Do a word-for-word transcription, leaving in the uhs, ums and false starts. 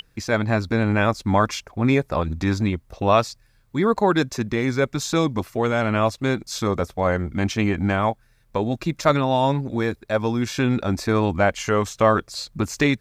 seven has been announced March twentieth on Disney Plus. We recorded today's episode before that announcement, so that's why I'm mentioning it now. But we'll keep chugging along with Evolution until that show starts. But stay